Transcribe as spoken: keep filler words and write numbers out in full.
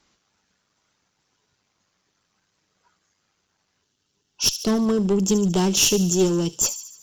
что мы будем дальше делать